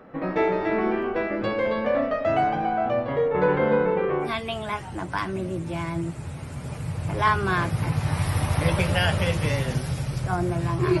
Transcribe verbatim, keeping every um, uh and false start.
Haning lahat na family dyan. Salamat. Ito na, ikaw na lang ang